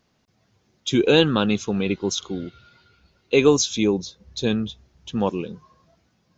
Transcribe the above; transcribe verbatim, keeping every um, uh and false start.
To earn money for medical school, Egglesfield turned to modelling.